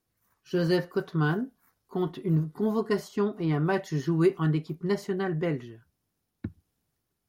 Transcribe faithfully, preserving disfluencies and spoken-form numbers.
Joseph Kottmann compte une convocation et un match joué en équipe nationale belge.